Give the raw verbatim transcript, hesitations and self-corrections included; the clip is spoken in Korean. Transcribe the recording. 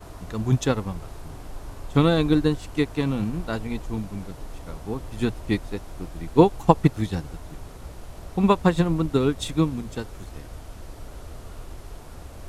그러니까 문자로만 받습니다. 전화 연결된 식객께는 나중에 좋은 분과 드시라고 디저트 케이크 세트도 드리고 커피 두 잔도 드립니다. 혼밥 하시는 분들 지금 문자 주세요.